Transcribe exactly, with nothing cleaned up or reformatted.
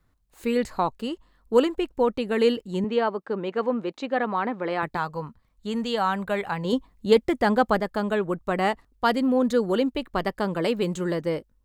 Field hockey Olympic போட்டிகளில் இந்தியாவுக்கு மிகவும் வெற்றிகரமான விளையாட்டாகும். இந்திய ஆண்கள் அணி எட்டு தங்கப் பதக்கங்கள் உட்பட பதின்மூன்று ஒலிம்பிக் பதக்கங்களை வென்றுள்ளது.